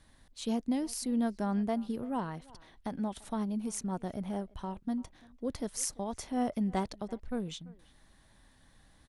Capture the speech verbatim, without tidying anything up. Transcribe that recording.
She had no sooner gone than he arrived, and not finding his mother in her apartment, would have sought her in that of the Persian.